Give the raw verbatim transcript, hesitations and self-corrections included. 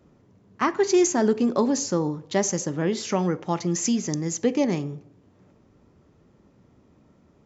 Equities are looking oversold just as a very strong reporting season is beginning.